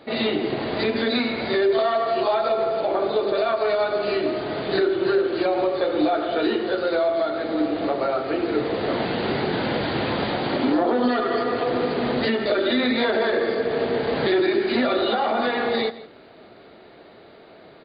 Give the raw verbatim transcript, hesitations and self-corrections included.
इतनी एताद इबादत और हम्दो सना बयान की कि सुबह क़यामत तक अल्लाह शरीक है मेरे आका के कोई दूसरा बयान नहीं कर सकता। मोहम्मद की तस्वीर यह है कि जिसकी अल्लाह ने